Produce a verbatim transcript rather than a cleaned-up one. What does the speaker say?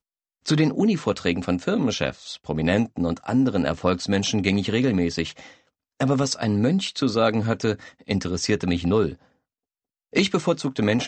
Zu den Uni-Vorträgen von Firmenchefs, Prominenten und anderen Erfolgsmenschen ging ich regelmäßig, aber was ein Mönch zu sagen hatte, interessierte mich null. Ich bevorzugte Menschen,